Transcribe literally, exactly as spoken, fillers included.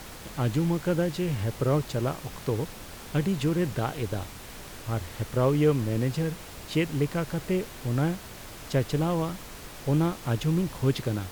ᱟᱸᱡᱚᱢ ᱟᱠᱟᱫᱟ ᱡᱮ ᱦᱮᱯᱨᱟᱣ ᱪᱟᱞᱟᱜ ᱚᱠᱛᱚ ᱟᱹᱰᱤ ᱡᱳᱨᱮ ᱫᱟᱜ ᱮᱫᱟ ᱟᱨ ᱦᱮᱯᱨᱟᱣᱤᱭᱟᱹ ᱢᱚᱱᱮᱡᱟᱨ ᱪᱮᱫ ᱞᱮᱠᱟ ᱠᱟᱛᱮ ᱚᱱᱟᱭ ᱪᱟᱪᱟᱞᱟᱣᱼᱟ ᱚᱱᱟ ᱟᱸᱡᱚᱢᱤᱧ ᱠᱷᱚᱡ ᱠᱟᱱᱟ ᱾